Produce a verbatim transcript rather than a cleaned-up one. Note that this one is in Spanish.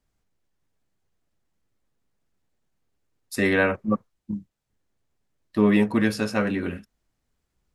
Sí, claro. No, estuvo bien curiosa esa película.